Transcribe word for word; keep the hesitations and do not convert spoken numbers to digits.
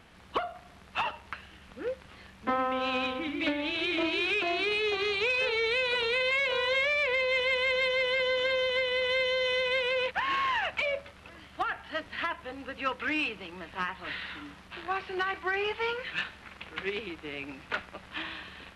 What has happened with your breathing, Miss Attleson? Wasn't I breathing? Breathing.